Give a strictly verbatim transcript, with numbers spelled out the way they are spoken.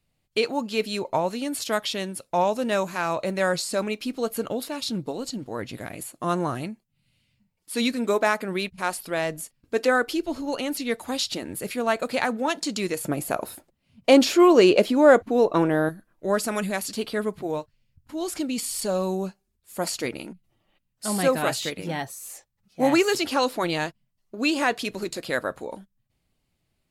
It will give you all the instructions, all the know-how, and there are so many people. It's an old-fashioned bulletin board, you guys, online. So you can go back and read past threads, but there are people who will answer your questions. If you're like, okay, I want to do this myself. And truly, if you are a pool owner or someone who has to take care of a pool, pools can be so frustrating. Oh my so gosh, frustrating. Yes. yes. When we lived in California, we had people who took care of our pool.